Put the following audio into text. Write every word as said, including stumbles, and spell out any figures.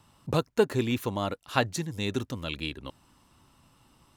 ഭക്തഖലീഫമാർ ഹജ്ജിന് നേതൃത്വം നൽകിയിരുന്നു.